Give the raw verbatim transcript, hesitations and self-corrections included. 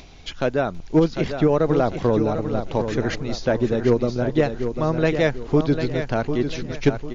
qadam o'z ixtiyori bilan qurollarini topshirishni istagidagi odamlarga mamlakat hududini tark etish uchun